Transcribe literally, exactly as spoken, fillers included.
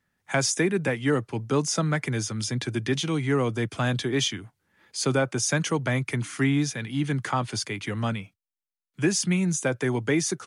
has stated that Europe will build some mechanisms into the digital euro they plan to issue, so that the central bank can freeze and even confiscate your money. This means that they will basically